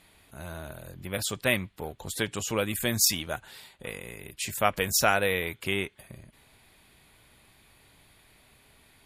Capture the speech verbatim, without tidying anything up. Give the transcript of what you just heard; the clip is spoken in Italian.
eh, diverso tempo costretto sulla difensiva, eh, ci fa pensare che... Eh,